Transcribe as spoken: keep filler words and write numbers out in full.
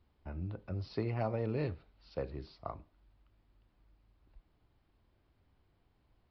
And, and see how they live, said his son.